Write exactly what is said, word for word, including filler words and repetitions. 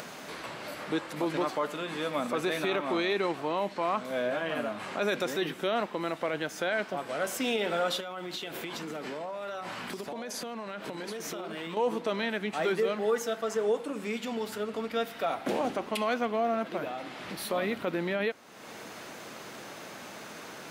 Bater na porta do dia, mano. Fazer treinar, feira, mano. Coelho, ovão, pá. É, era. Mas aí, tá se dedicando, comendo a paradinha certa? Agora sim, agora vai chegar uma marmitinha fitness agora. Tudo só... começando, né? Começo começando, hein? Novo também, né? vinte e dois anos. Aí depois anos. Você vai fazer outro vídeo mostrando como que vai ficar. Pô, tá com nós agora, né, pai? Obrigado. Isso aí, academia aí.